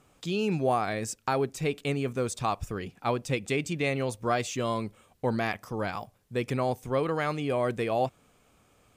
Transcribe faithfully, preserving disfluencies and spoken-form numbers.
scheme-wise, I would take any of those top three. I would take J T Daniels, Bryce Young, or Matt Corral. They can all throw it around the yard. They all